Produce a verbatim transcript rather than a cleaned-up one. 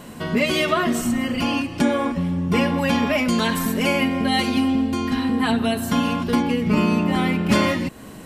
Me lleva al cerrito, devuelve maceta y un calabacito y que diga y que